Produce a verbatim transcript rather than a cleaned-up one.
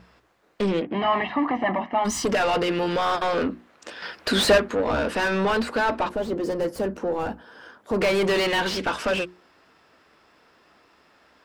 Et non, mais je trouve que c'est important aussi d'avoir des moments euh, tout seul pour... Enfin, euh, moi en tout cas, parfois j'ai besoin d'être seule pour euh, regagner de l'énergie. Parfois je